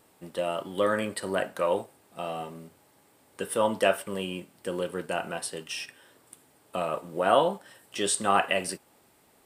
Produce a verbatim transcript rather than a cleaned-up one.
and uh, learning to let go. Um, the film definitely delivered that message uh, well, just not executed.